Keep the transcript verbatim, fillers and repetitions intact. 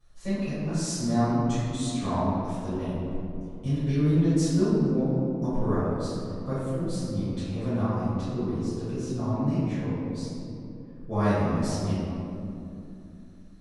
Think a smell too strong for the lamp, and burying it still more operates by forcing you to have an eye to the rest of his non-naturals. Why then I smell?